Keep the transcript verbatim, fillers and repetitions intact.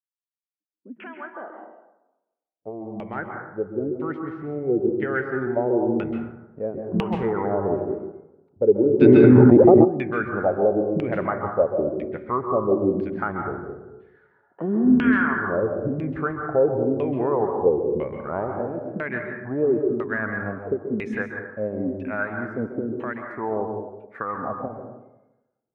Which one was that? Oh, my, the very first machine was a Carousel Model one. Yeah. Okay, around but it was the, the, the upgraded version of like level two had a Microsoft base. Like the first one was a tiny base. Mm. Right? You print called Hello World close, right? I started really programming on QuickBasic and uh, using third-party tools from